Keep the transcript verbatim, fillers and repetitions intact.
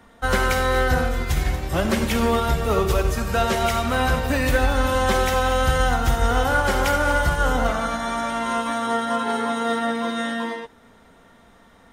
हंजुआ तो बचदा मैं फिरा